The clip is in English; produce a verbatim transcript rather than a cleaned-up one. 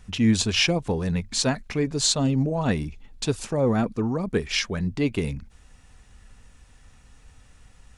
Use a shovel in exactly the same way to throw out the rubbish when digging.